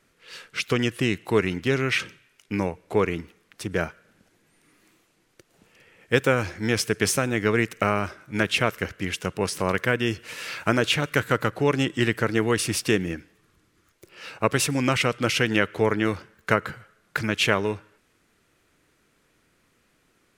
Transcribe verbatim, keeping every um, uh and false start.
что не ты корень держишь, но корень тебя. Это место Писания говорит о начатках, пишет апостол Аркадий, о начатках как о корне или корневой системе. А посему наше отношение к корню, как к началу,